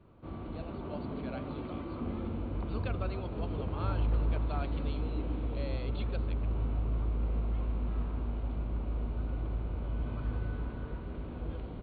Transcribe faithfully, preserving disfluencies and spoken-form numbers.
e elas possam gerar resultados. Eu não quero dar nenhuma fórmula mágica, não quero dar aqui nenhum é, dica secreta.